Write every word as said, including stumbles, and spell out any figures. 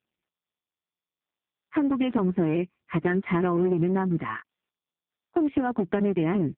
한국의 정서에 가장 잘 어울리는 나무다. 홍시와 곶감에 대한